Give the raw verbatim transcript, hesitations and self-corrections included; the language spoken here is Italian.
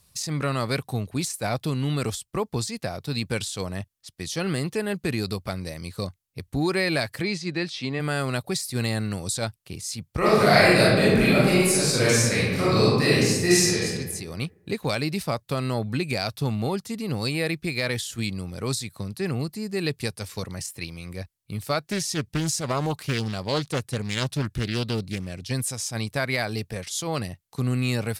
sembrano aver conquistato un numero spropositato di persone, specialmente nel periodo pandemico. Eppure la crisi del cinema è una questione annosa, che si protrae da ben prima che iniziassero a essere introdotte le stesse restrizioni, le quali di fatto hanno obbligato molti di noi a ripiegare sui numerosi contenuti delle piattaforme streaming. Infatti, se pensavamo che una volta terminato il periodo di emergenza sanitaria le persone, con un